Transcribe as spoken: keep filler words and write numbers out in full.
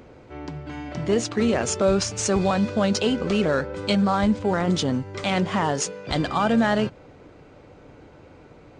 This Prius boasts a one point eight liter, inline-four engine, and has an automatic